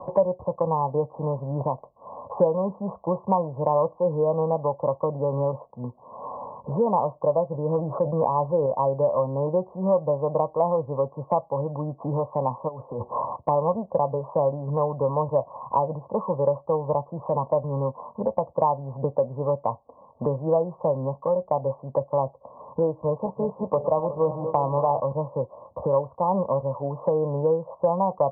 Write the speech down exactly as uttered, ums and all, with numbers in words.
tedy překoná většinu zvířat. Silnější vkus mají žraloci, hyeny nebo krokodýl nilský. Žije na ostrovech v jihovýchodní Asii a jde o největšího bezobratlého živočicha pohybujícího se na souši. Palmoví kraby se líhnou do moře a když trochu vyrostou, vrací se na pevninu, kde pak tráví zbytek života. Dožívají se několika desítek let. Jejich nejčastější potravu tvoří palmové ořechy. Při louskání ořechů se jim jejich silné